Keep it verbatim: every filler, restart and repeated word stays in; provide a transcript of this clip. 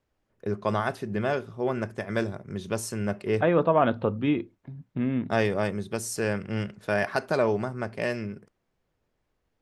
القناعات في الدماغ هو انك تعملها، مش بس انك ايه. ايوه طبعا التطبيق. امم. ايوه ايوه، مش بس مم. فحتى لو مهما كان